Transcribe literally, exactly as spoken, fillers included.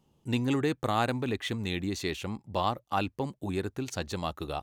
നിങ്ങളുടെ പ്രാരംഭ ലക്ഷ്യം നേടിയ ശേഷം ബാർ അല്പം ഉയരത്തിൽ സജ്ജമാക്കുക.